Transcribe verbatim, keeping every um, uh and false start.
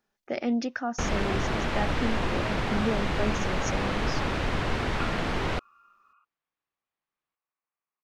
The IndyCar Series is their pinnacle of premier racing series.